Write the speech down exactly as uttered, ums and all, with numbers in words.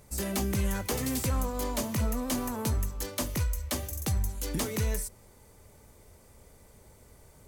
En mi atención, lo iré.